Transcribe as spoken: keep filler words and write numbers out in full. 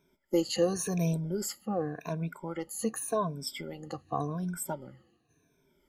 They chose the name Lucifer and recorded six songs during the following summer.